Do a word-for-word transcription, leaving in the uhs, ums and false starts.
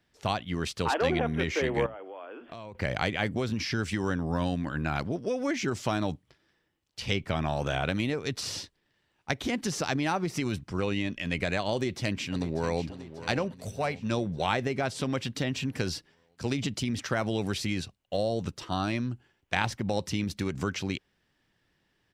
thought you were still staying in Michigan. I don't have to say where I was. Oh, okay. I, I wasn't sure if you were in Rome or not. What, what was your final take on all that? I mean, it, it's I can't decide. I mean, obviously it was brilliant, and they got all the attention in the world. I don't quite know why they got so much attention, because collegiate teams travel overseas all the time. Basketball teams do it virtually